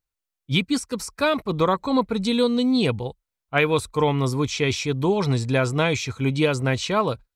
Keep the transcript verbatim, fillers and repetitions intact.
Епископ Скампо дураком определенно не был, а его скромно звучащая должность для знающих людей означала,